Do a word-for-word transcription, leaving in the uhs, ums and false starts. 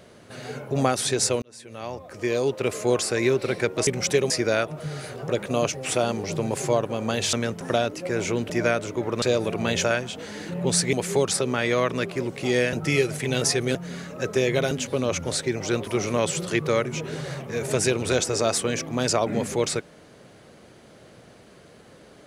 Uma associação nacional que dê outra força e outra capacidade de ter uma cidade para que nós possamos, de uma forma mais prática, junto a entidades governamentais, conseguir uma força maior naquilo que é a garantia de financiamento até garantes para nós conseguirmos, dentro dos nossos territórios, fazermos estas ações com mais alguma força.